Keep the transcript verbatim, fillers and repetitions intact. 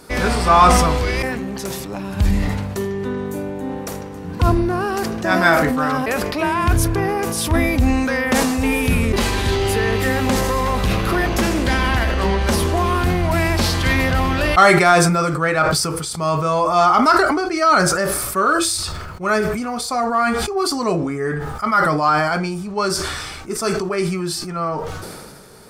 This is awesome. I'm happy for him. There's clouds between their knees, taking for kryptonite on this one-way street only. All right, guys, another great episode for Smallville. Uh, I'm not gonna. I'm gonna be honest. At first, when I you know saw Ryan, he was a little weird. I'm not gonna lie. I mean, he was. It's like the way he was. You know.